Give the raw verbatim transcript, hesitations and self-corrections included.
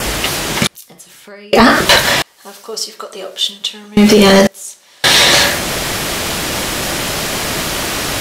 It's a free app. And of course you've got the option to remove the ads.